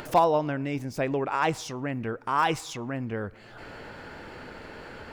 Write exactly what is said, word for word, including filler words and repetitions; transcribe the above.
fall on their knees and say, Lord, I surrender. I surrender.